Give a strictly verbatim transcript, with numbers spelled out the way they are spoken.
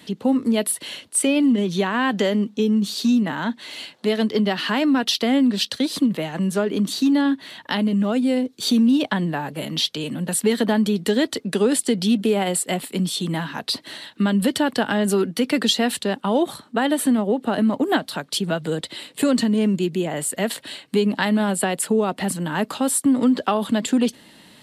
Die pumpen jetzt zehn Milliarden in China. Während in der Heimat Stellen gestrichen werden, soll in China eine neue Chemieanlage entstehen. Und das wäre dann die drittgrößte, die B A S F in China hat. Man witterte also dicke Geschäfte, auch weil es in Europa immer unattraktiver wird für Unternehmen wie B A S F, wegen einerseits hoher Personalkosten und auch natürlich